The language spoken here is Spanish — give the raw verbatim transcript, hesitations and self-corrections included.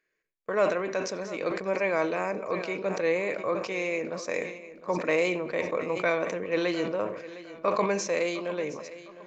Pero la otra mitad son así, o que me regalan, o que encontré, o que, no sé, compré y nunca, nunca terminé leyendo, o comencé y no leí más.